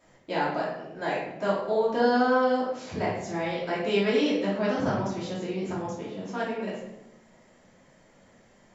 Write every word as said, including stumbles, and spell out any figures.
Yeah, but like the older flats, right? Like they really the corridors are more spacious, the units are more spacious. So I think that's